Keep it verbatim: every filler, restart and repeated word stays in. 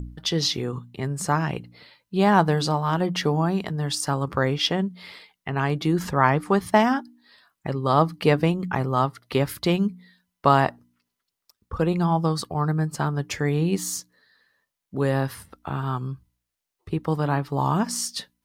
touches you inside. Yeah, there's a lot of joy and there's celebration, and I do thrive with that. I love giving. I love gifting, but putting all those ornaments on the trees with um, people that I've lost,